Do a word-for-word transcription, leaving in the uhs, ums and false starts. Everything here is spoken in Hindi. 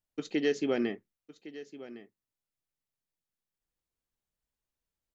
उसके जैसी बने, उसके जैसी बने।